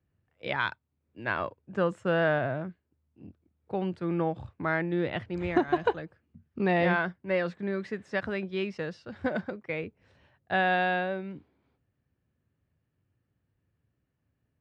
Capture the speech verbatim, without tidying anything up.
Ja, nou, dat uh, komt toen nog. Maar nu echt niet meer eigenlijk. Nee. Ja, nee, als ik nu ook zit te zeggen, denk ik, Jezus. Oké. Okay. Um,